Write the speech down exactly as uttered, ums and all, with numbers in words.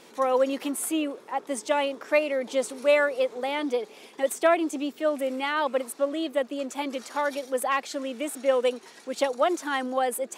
Bro, and you can see at this giant crater just where it landed. Now it's starting to be filled in now, but it's believed that the intended target was actually this building, which at one time was a